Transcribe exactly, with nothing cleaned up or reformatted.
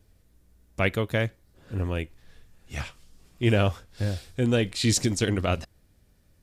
bike okay? And I'm like, yeah, you know, yeah. And like, she's concerned about that.